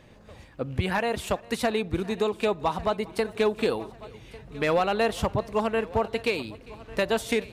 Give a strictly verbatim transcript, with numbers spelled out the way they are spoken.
বিহারের শক্তিশালী বিরোধী দলকেও বাহবা দিচ্ছেন কেউ কেউ। মেওয়ালালের শপথ গ্রহণের পর থেকেই তেজস্বীর